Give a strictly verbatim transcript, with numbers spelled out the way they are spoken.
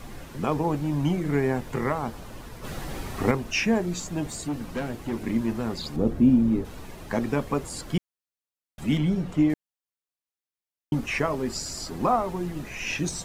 на лоне мира и отрад. Промчались навсегда те времена золотые, когда под скипетром великие венчалась славою счастливой.